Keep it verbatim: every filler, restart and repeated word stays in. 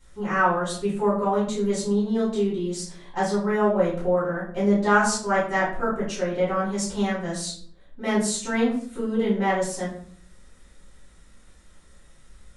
hours before going to his menial duties as a railway porter in the dusk like that perpetrated on his canvas, meant strength, food, and medicine.